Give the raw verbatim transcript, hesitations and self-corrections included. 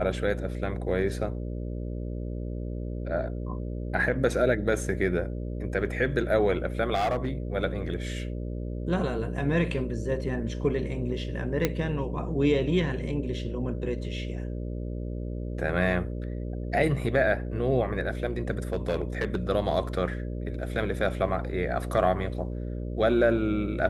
على شوية أفلام كويسة. آه، أحب أسألك بس كده، أنت بتحب الأول الأفلام العربي ولا الإنجليش؟ لا لا لا، الامريكان بالذات يعني، مش كل الانجليش، الامريكان وب- ويليها الانجليش اللي هم البريتش يعني. تمام. أنهي بقى نوع من الأفلام دي أنت بتفضله؟ بتحب الدراما أكتر، الأفلام اللي فيها أفلام ع- إيه، أفكار عميقة، ولا الأفلام